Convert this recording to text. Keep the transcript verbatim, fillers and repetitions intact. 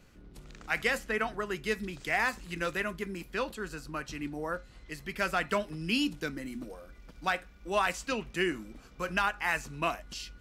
I guess they don't really give me gas, you know, they don't give me filters as much anymore, is because I don't need them anymore. Like, well, I still do, but not as much.